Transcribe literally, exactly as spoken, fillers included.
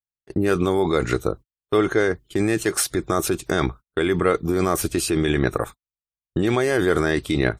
Ни одного гаджета, только Kinetix пятнадцать эм, калибра двенадцать целых семь десятых миллиметра. Не моя верная Киня,